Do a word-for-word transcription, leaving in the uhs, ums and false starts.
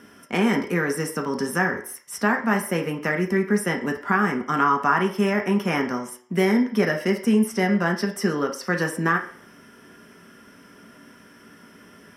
and irresistible desserts. Start by saving thirty-three percent with Prime on all body care and candles. Then get a fifteen stem bunch of tulips for just nine dollars.